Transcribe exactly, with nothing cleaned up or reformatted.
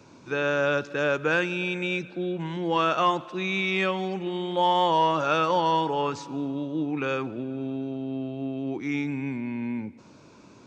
ذات بينكم وأطيعوا الله ورسوله إن